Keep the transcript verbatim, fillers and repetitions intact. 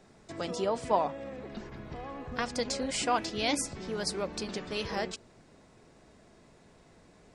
twenty oh four. After two short years, he was roped in to play her